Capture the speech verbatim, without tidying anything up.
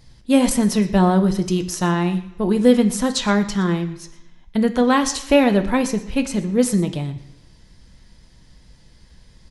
Yes, answered Bella with a deep sigh, but we live in such hard times, and at the last fair the price of pigs had risen again.